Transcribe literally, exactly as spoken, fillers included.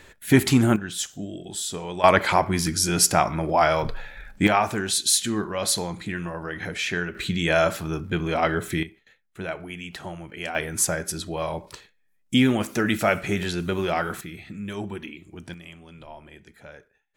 fifteen hundred schools, so a lot of copies exist out in the wild. The authors Stuart Russell and Peter Norvig have shared a P D F of the bibliography for that weighty tome of A I insights as well. Even with thirty-five pages of bibliography, nobody with the name Lindahl made the cut.